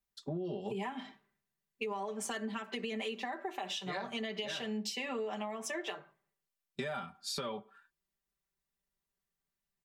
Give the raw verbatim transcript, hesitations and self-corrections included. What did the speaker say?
school. Yeah. You all of a sudden have to be an H R professional yeah, in addition yeah. to an oral surgeon. Yeah. So